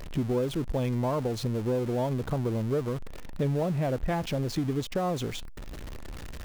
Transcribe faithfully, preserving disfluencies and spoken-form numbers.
Two boys were playing marbles in the road along the Cumberland River, and one had a patch on the seat of his trousers.